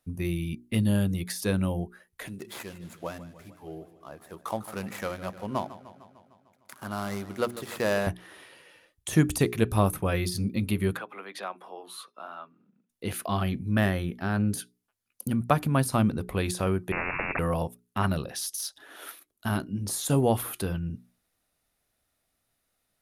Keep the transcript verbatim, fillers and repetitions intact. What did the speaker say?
the inner and the external conditions when people I feel confident showing up or not. And I would love to share two particular pathways and, and give you a couple of examples, um, if I may. And you know, back in my time at the police, I would be a leader of analysts. And so often